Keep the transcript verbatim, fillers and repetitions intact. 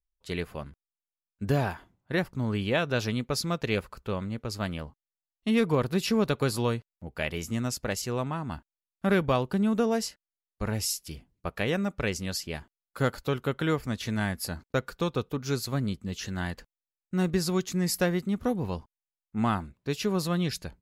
Телефон. «Да», — рявкнул я, даже не посмотрев, кто мне позвонил. «Егор, ты чего такой злой?» — укоризненно спросила мама. «Рыбалка не удалась?» «Прости», — покаянно произнес я. «Как только клев начинается, так кто-то тут же звонить начинает». «На беззвучный ставить не пробовал?» «Мам, ты чего звонишь-то?»